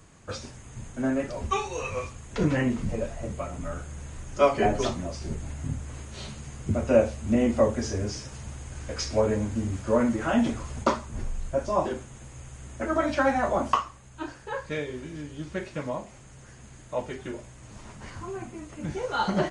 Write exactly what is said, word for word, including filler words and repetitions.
first. And then they go, and then you can hit a headbutt them or okay, add cool. something else to it. But the main focus is exploiting the groin behind you. That's all. Yep. Everybody try that once. Okay, you pick him up. I'll pick you up. How am I going to pick him up?